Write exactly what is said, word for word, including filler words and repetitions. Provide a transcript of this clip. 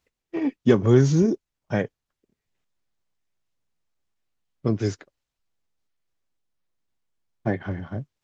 いや、むずっ。はい。本当ですか？はいはいはい。